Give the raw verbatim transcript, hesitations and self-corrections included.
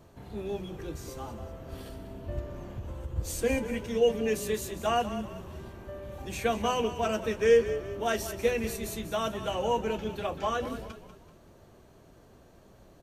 um homem incansável. Sempre que houve necessidade de chamá-lo para atender quaisquer necessidade da obra, do trabalho,